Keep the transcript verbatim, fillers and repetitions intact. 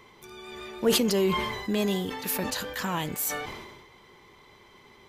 We can do many different kinds.